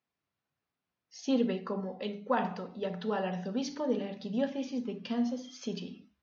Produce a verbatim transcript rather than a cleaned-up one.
Sirve como el cuarto y actual arzobispo de la Arquidiócesis de Kansas City.